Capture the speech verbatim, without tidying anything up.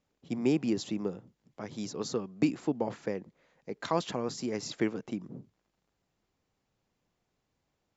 He may be a swimmer, but he is also a big football fan and counts Chelsea as his favourite team.